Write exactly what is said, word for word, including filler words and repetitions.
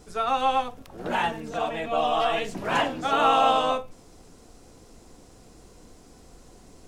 Hands up! Ransomy boys, ransom!